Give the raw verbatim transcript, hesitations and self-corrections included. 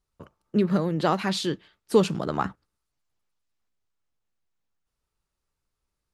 女朋友，你知道她是做什么的吗？